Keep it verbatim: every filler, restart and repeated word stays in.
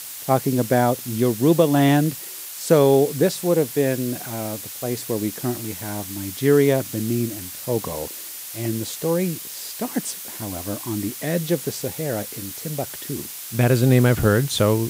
talking about Yoruba land. So this would have been uh, the place where we currently have Nigeria, Benin, and Togo. And the story starts, however, on the edge of the Sahara in Timbuktu. That is a name I've heard, so